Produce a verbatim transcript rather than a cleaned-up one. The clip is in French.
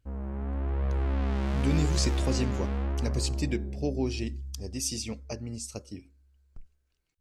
Donnez-vous cette troisième voie, la possibilité de proroger la décision administrative.